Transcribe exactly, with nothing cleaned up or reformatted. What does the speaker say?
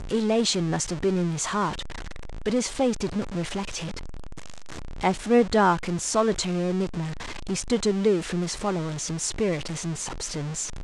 Elation must have been in his heart, but his face did not reflect it. As for a dark and solitary enigma, he stood aloof from his followers in spirit as in substance.